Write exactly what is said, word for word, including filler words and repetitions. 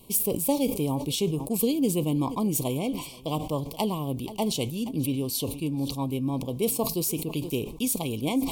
arrêtés et empêchés de couvrir les événements en Israël, rapporte Al Arabi Al Jadid. Une vidéo circule montrant des membres des forces de sécurité israéliennes